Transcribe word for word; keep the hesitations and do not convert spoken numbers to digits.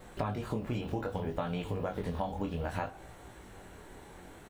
ตอนที่คุณผู้หญิงพูดกับผมอยู่ตอนนี้คุณวิวัฒน์ไปถึงห้องผู้หญิงแล้วครับ